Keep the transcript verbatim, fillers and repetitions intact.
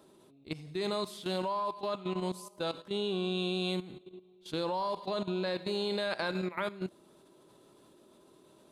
اهدنا الصراط المستقيم صراط الذين أنعمت